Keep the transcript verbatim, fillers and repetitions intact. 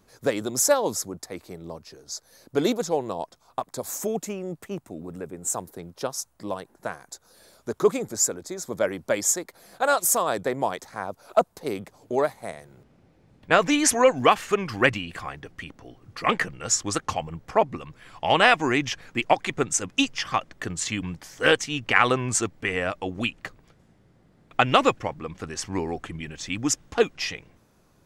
They themselves would take in lodgers. Believe it or not, up to fourteen people would live in something just like that. The cooking facilities were very basic, and outside they might have a pig or a hen. Now these were a rough and ready kind of people. Drunkenness was a common problem. On average, the occupants of each hut consumed thirty gallons of beer a week. Another problem for this rural community was poaching.